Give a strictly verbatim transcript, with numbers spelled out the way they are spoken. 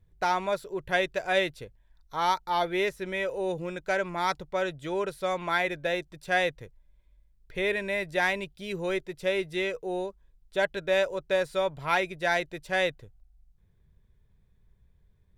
तामस उठैत अछि आ आवेशमे ओ हुनकर माथ पर जोर सँ मारि दैत छथि, फेर ने जानि की होइत छै जे ओ चट दए ओतय सँ भागि जाइत छथि।